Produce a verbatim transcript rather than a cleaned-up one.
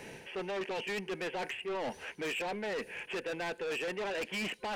personnel dans une de mes actions, mais jamais c'est un intérêt général et qui se passe